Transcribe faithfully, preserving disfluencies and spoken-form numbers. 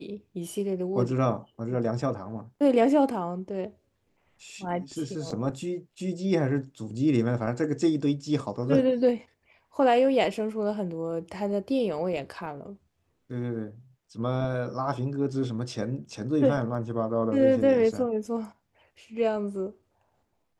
一一系列的物体。我知道，我知道梁孝堂嘛。对，梁孝堂，对，我还是是什挺。么狙狙击还是阻击里面，反正这个这一堆鸡好多个。对对对，后来又衍生出了很多他的电影，我也看了。对对对，什么拉菲哥之什么前前罪对犯，乱七八糟的这对对对，没些也是啊。错没错，是这样子。